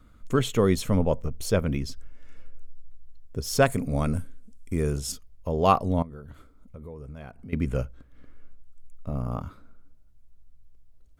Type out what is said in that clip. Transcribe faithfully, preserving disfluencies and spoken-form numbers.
First story is from about the seventies. The second one is a lot longer ago than that. Maybe the uh,